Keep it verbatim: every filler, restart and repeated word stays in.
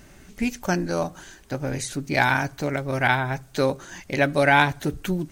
Pete, quando dopo aver studiato, lavorato, elaborato tutto